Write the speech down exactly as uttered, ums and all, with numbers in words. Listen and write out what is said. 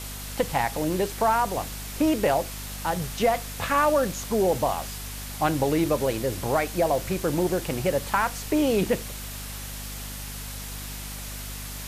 to tackling this problem. He built a jet-powered school bus. Unbelievably, this bright yellow peeper mover can hit a top speed